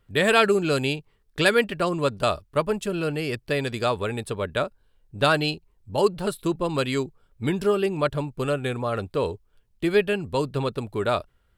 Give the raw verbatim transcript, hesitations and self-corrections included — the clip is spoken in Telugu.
డెహ్రాడూన్లోని క్లెమెంట్ టౌన్ వద్ద ప్రపంచంలోనే ఎత్తైనదిగా వర్ణించబడ్డ దాని బౌద్ధ స్థూపం మరియు మిండ్రోలింగ్ మఠం పునర్నిర్మాణంతో టిబెటన్ బౌద్ధమతం కూడా